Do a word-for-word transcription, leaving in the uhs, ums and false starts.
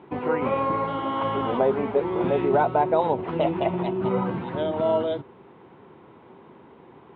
Tree. We may be, we may be right back on them.